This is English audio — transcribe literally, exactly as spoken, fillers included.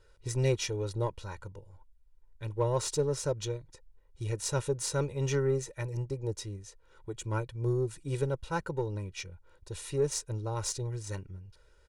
His nature was not placable, and while still a subject, he had suffered some injuries and indignities which might move even a placable nature to fierce and lasting resentment.